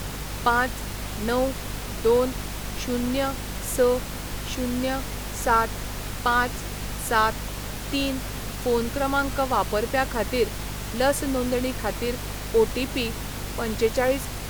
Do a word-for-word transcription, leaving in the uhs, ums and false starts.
पांच णव दोन शुन्य स शुन्य सात पांच सात तीन फोन क्रमांक वापरप्या खातीर लस नोंदणी खातीर ओटीपी पंचेचाळीस